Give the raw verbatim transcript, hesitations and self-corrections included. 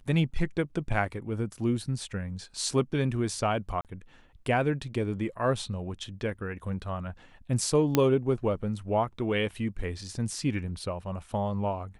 Then he picked up the packet with its loosened strings, slipped it into his side pocket, gathered together the arsenal which should decorate Quintana, and so loaded with weapons walked away a few paces and seated himself on a fallen log.